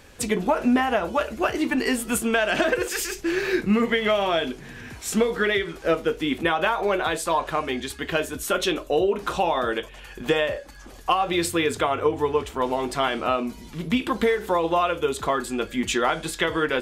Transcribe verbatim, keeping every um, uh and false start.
What meta? What what even is this meta? It's just moving on. Smoke Grenade of the Thief. Now that one I saw coming just because it's such an old card that obviously has gone overlooked for a long time. Um, be prepared for a lot of those cards in the future. I've discovered a